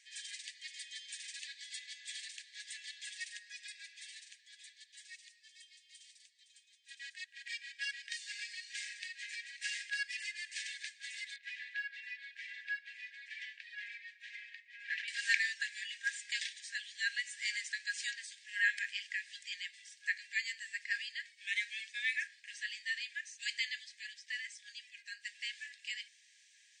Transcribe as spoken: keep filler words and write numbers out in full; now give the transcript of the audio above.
En esta ocasión de su programa El Campo tenemos. ¿Te acompañan desde cabina? Mario Guadalupe Vega, Rosalinda Dimas. Hoy tenemos para ustedes un importante tema que de